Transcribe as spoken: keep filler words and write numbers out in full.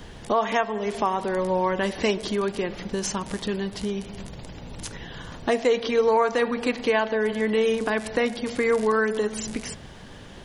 Oh, Heavenly Father, Lord, I thank you again for this opportunity. I thank you, Lord, that we could gather in your name. I thank you for your word that speaks